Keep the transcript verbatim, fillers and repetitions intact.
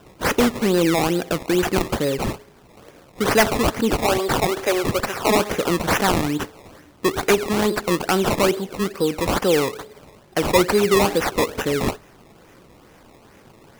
speaking in one of these letters. His letters contain some things that are hard to understand, which ignorant and unstable people distort, as they do the other scriptures.